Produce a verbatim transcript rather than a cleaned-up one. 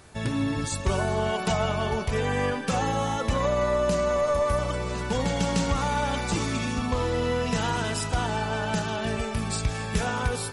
Nos prova o tentador, com artimanhas tais, e as